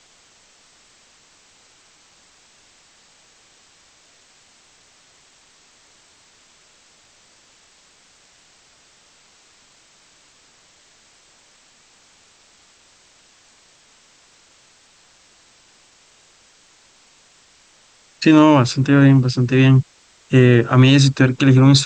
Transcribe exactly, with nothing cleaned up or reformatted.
Sí, no, bastante bien, bastante bien. Eh, a mí si tuviera que elegir un